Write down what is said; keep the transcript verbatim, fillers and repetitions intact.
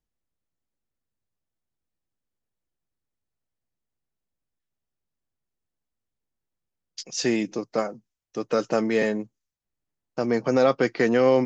Sí, total, total también. También cuando era pequeño